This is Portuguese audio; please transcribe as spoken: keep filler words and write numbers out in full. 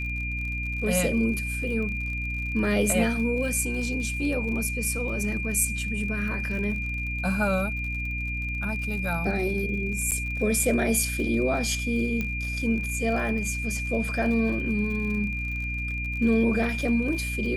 por é. ser muito frio. Mas é. na rua, assim, a gente via algumas pessoas, né, com esse tipo de barraca, né? Aham. Uhum. Ai, que legal. Mas por ser mais frio, acho que, que sei lá, né, se você for ficar num, num, num lugar que é muito frio,